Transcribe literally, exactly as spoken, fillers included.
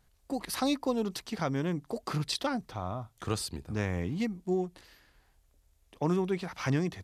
꼭 상위권으로 특히 가면은 꼭 그렇지도 않다. 그렇습니다. 네, 이게 뭐 어느 정도 이렇게 반영이 됐,